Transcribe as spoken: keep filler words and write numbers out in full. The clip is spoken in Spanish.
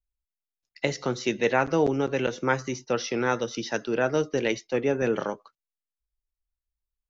Es considerado uno de los más distorsionados y saturados de la historia del rock.